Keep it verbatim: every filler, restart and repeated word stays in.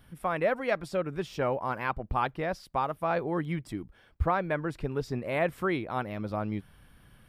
Find every episode of this show on Apple Podcasts, Spotify, or YouTube. Prime members can listen ad-free on Amazon Music.